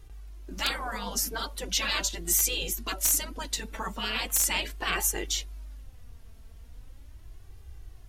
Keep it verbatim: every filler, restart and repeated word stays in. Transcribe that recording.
Their role is not to judge the deceased, but simply to provide safe passage.